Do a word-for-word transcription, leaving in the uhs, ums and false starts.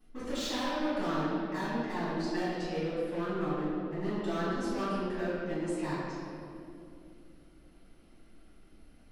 With the shadow gone, Adam Adams meditated for a moment and then donned his walking coat and his hat.